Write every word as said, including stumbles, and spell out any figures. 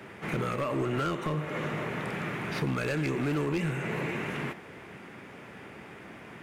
كما رأوا الناقة ثم لم يؤمنوا بها.